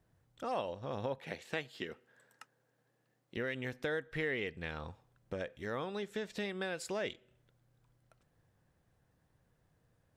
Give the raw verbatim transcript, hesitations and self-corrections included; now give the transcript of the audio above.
Oh, oh, okay, thank you. You're in your third period now, but you're only fifteen minutes late.